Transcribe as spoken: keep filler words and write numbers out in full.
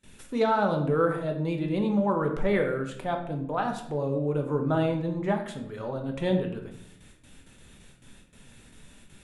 If the Islander had needed any more repairs, Captain Blastblow would have remained in Jacksonville and attended to them.